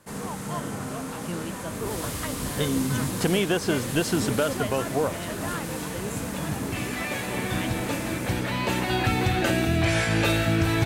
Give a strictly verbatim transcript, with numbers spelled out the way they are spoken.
To me, this is this is the best of both worlds.